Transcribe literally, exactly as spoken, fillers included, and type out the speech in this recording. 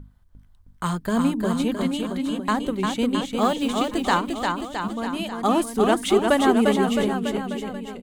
આગામી બજેટની આત વિશેની અનિશ્ચિતતા મને અસુરક્ષિત બનાવી રહી છે.